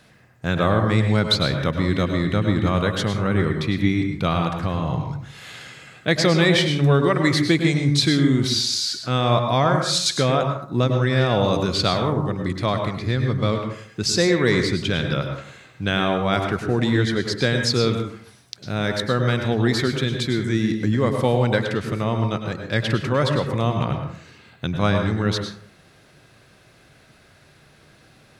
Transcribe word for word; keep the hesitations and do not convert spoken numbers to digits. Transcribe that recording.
and our main website, w w w dot x zone radio t v dot com. X Zone Nation, we're going to be speaking to uh, R. Scott Lemriel this hour. We're going to be talking to him about the Say Raise agenda. Now, after forty years of extensive uh, experimental research into the U F O and extra phenomena, extraterrestrial phenomenon, and via numerous